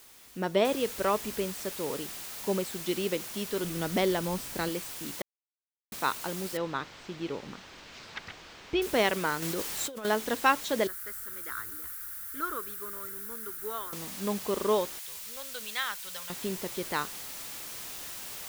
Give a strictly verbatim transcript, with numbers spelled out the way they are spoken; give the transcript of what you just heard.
ma veri e propri pensatori, come suggeriva il titolo di una bella mostra allestita fa al Museo Maxi di Roma. Pimpa e Armando sono l'altra faccia della stessa medaglia. Loro vivono in un mondo buono, non corrotto, non dominato da una finta pietà.